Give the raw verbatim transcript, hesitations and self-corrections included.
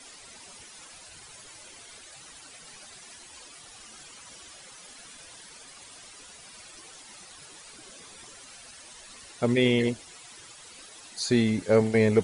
I mean, see, I mean,